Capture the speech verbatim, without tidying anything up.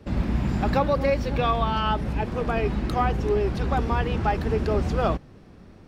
A couple of days ago, um, I put my car through. It took my money, but I couldn't go through.